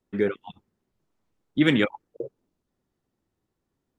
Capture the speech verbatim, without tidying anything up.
good. Even yoga.